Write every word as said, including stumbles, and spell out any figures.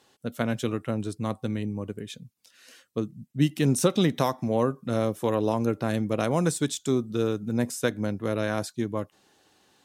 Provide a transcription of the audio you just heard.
that financial returns is not the main motivation. Well, we can certainly talk more uh, for a longer time, but I want to switch to the, the next segment where I ask you about